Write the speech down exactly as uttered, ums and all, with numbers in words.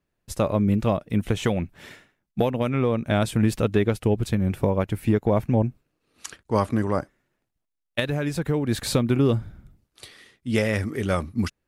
og mindre inflation. Morten Rønnelund er journalist og dækker Storbritannien for Radio fire. God aften, Morten. God aften, Nikolaj. Er det her lige så kaotisk, som det lyder? Ja, eller måske